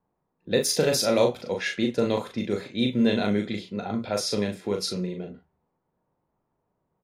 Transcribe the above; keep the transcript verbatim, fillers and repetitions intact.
Letzteres erlaubt auch später noch die durch Ebenen ermöglichten Anpassungen vorzunehmen.